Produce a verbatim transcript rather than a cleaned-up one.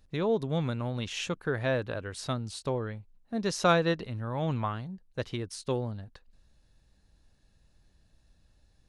The old woman only shook her head at her son's story and decided in her own mind that he had stolen it.